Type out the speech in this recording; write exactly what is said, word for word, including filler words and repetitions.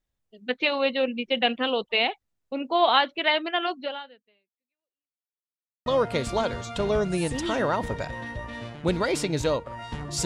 बचे हुए जो नीचे डंठल होते हैं उनको आज के टाइम में ना लोग जला देते हैं। Lowercase letters to learn the entire alphabet. When racing is over,